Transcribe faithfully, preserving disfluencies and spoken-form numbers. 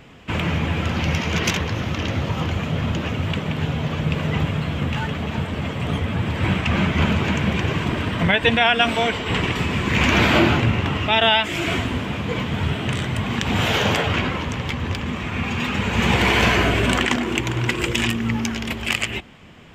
May tindahan lang, boss. Para